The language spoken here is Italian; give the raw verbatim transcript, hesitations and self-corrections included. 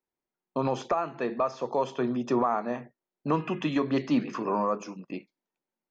Nonostante il basso costo in vite umane, non tutti gli obiettivi furono raggiunti.